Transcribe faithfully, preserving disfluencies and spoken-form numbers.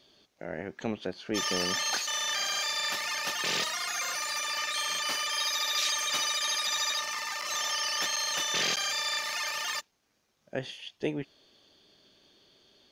Alright, here comes that sweet thing. I think we